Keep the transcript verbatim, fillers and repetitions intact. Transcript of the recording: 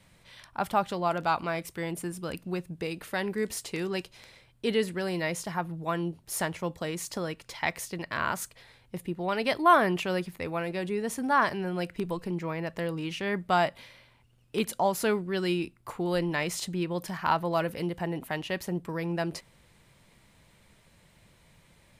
I've talked a lot about my experiences like with big friend groups too. Like it is really nice to have one central place to like text and ask if people want to get lunch or like if they want to go do this and that, and then like people can join at their leisure. But it's also really cool and nice to be able to have a lot of independent friendships and bring them to